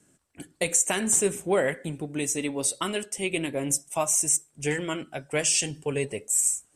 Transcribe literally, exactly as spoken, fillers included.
Extensive work in publicity was undertaken against fascist German aggression politics.